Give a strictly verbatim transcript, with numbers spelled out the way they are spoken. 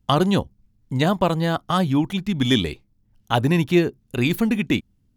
അറിഞ്ഞോ, ഞാൻ പറഞ്ഞ ആ യൂട്ടിലിറ്റി ബില്ലില്ലേ, അതിനെനിക്ക് റീഫണ്ട് കിട്ടി.